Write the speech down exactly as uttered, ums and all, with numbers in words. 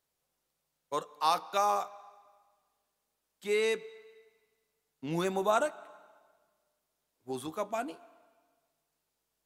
और आका के मुंह मुबारक वुजू का पानी,